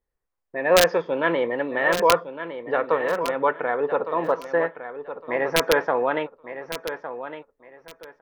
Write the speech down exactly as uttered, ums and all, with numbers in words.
मैंने तो ऐसा सुना नहीं, मैंने मैं बहुत सुना नहीं जाता हूँ यार, मैं बहुत ट्रैवल करता हूँ बस से। मेरे साथ तो ऐसा हुआ नहीं, मेरे साथ तो ऐसा हुआ नहीं, मेरे साथ तो ऐसा